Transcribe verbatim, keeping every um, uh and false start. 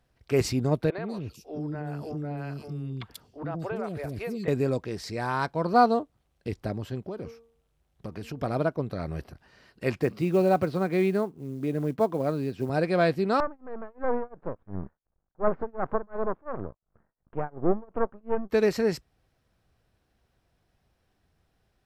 que si no tenemos una, una, una prueba fehaciente de lo que se ha acordado, estamos en cueros, porque es su palabra contra la nuestra. El testigo de la persona que vino viene muy poco, porque su madre que va a decir, no, me imagino esto. ¿Cuál sería la forma de demostrarlo? Que algún otro cliente de ese